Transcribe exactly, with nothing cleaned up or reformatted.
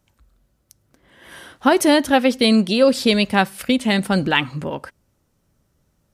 Heute treffe ich den Geochemiker Friedhelm von Blankenburg.